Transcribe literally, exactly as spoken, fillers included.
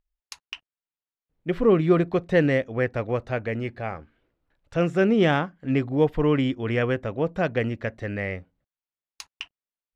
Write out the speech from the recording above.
Nĩ bũrũri ũrĩkũ tene wetagwo Tanganyika? Tanzania nĩguo bũrũri ũrĩa wetagwo Tanganyika tene.